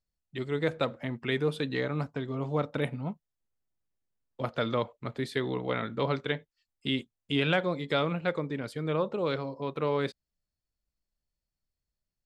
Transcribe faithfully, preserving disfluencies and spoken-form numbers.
Yo creo que hasta en Play dos se llegaron hasta el God of War tres, ¿no? O hasta el dos, no estoy seguro. Bueno, el dos o el tres. Y, y, es la, con- y cada uno es la continuación del otro, o es o- otro es...